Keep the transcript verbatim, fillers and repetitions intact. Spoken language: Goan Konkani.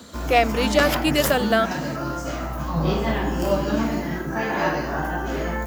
कॅम्ब्रिजांत कितें चल्लां?